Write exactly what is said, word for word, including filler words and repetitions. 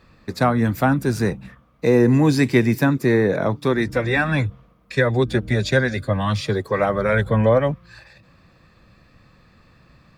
Italian Fantasy e musiche di tanti autori italiani che ho avuto il piacere di conoscere e collaborare con loro.